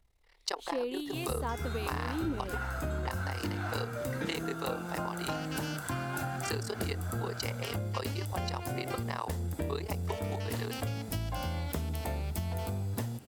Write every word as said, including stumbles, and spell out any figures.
Trong cả yêu thương vợ mà họ đang tay đánh vợ để người vợ phải bỏ đi. Sự xuất hiện của trẻ em có ý nghĩa quan trọng đến mức nào với hạnh phúc của người lớn?